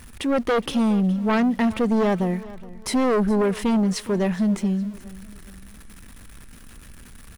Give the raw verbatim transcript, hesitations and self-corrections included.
Afterward there came, one after the other, two who were famous for their hunting.